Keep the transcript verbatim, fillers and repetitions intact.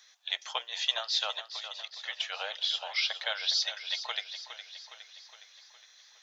Les premiers financeurs des politiques culturelles sont, chacun le sait, les collectivités.